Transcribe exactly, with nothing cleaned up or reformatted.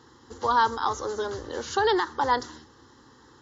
vorhaben aus unserem schönen Nachbarland.